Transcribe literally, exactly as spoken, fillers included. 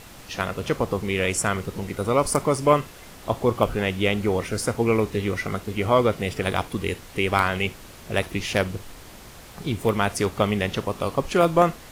és hát a csapatok, mire is számíthatunk itt az alapszakaszban, akkor kapjon egy ilyen gyors összefoglalót, és gyorsan meg tudja hallgatni, és tényleg up-to-date-té válni a legfrissebb információkkal minden csapattal kapcsolatban.